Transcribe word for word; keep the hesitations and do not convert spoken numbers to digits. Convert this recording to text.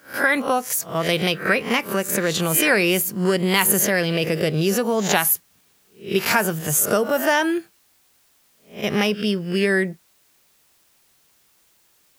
Current books, while they'd make great Netflix original series, wouldn't necessarily make a good musical just because of the scope of them. It might be weird